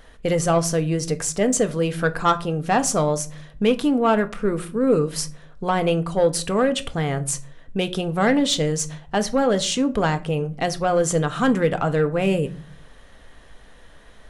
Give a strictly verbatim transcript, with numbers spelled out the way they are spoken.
It is also used extensively for caulking vessels, making waterproof roofs, lining cold storage plants, making varnishes, as well as shoe blacking, as well as in a hundred other ways.